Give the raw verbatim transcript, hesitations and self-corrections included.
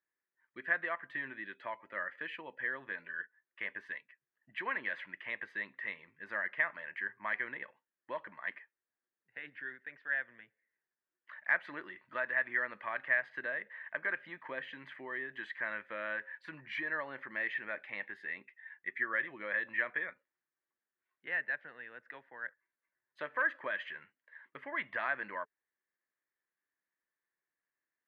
We've had the opportunity to talk with our official apparel vendor, Campus Incorporated. Joining us from the Campus Incorporated team is our account manager, Mike O'Neill. Welcome, Mike. Hey, Drew. Thanks for having me. Absolutely. Glad to have you here on the podcast today. I've got a few questions for you, just kind of uh, some general information about Campus Incorporated. If you're ready, we'll go ahead and jump in. Yeah, definitely. Let's go for it. So first question, before we dive into our